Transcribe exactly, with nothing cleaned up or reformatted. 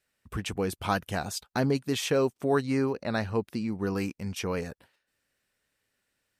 Preacher Boys podcast. I make this show for you, and I hope that you really enjoy it.